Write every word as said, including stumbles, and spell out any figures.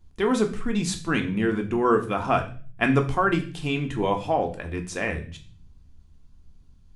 There was a pretty spring near the door of the hut, and the party came to a halt at its edge.